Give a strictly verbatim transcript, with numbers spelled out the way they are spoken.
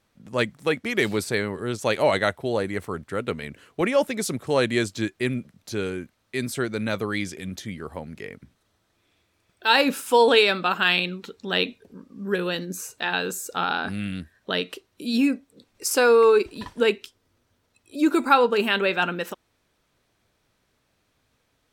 like like B-Dave was saying, it was like, oh, I got a cool idea for a Dread domain. What do y'all think of some cool ideas to in to insert the Netherese into your home game? I fully am behind like ruins as uh mm. like you so like you could probably handwave out a mythology